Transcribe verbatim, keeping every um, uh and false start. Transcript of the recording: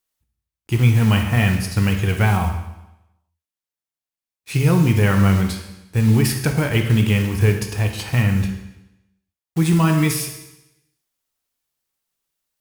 giving her my hand to make it a vow. She held me there a moment, then whisked up her apron again with her detached hand. "Would you mind, miss—"